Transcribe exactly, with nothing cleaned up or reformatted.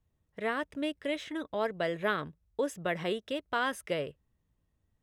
रात में कृष्ण और बलराम उस बढ़ई के पास गए।